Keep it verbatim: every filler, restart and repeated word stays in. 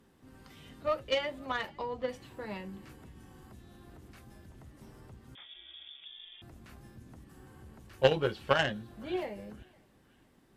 Who is my oldest friend? Oldest friend? Yeah.